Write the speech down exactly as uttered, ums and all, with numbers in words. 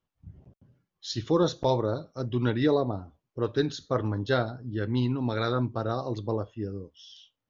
Si fores pobre, et donaria la mà, però tens per menjar i a mi no m'agrada emparar els balafiadors.